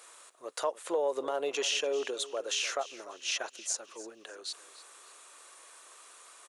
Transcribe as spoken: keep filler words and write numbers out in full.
On the top floor, the manager showed us where the shrapnel had shattered several windows.